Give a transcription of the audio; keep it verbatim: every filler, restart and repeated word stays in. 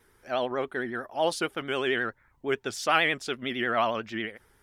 Al Roker, you're also familiar with the science of meteorology.